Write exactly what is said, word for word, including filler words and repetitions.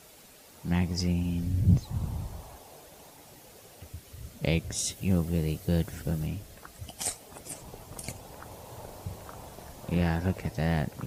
magazines. Eggs, you're really good for me. Yeah, look at that.